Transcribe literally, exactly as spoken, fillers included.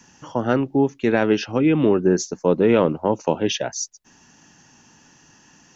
خواهند گفت که روشهای مورد استفادهی آنها فاحش است.